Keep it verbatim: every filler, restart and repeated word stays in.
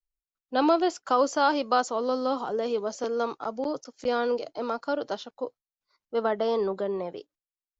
ނަމަވެސް ކައުސާހިބާ ޞައްލަﷲ ޢަލައިހި ވަސައްލަމް އަބޫސުފްޔާނުގެ އެ މަކަރު ދަށަކު ވެ ވަޑައެއް ނުގަންނެވި